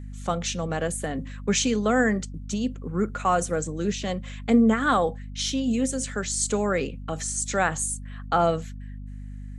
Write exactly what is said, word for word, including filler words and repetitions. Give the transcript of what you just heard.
functional medicine, where she learned deep root cause resolution. And now she uses her story of stress, of